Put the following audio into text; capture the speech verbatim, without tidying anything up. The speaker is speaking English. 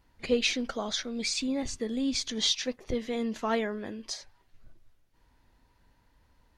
The education classroom is seen as the least restrictive environment.